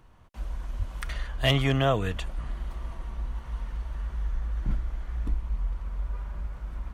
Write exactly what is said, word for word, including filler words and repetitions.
And you know it.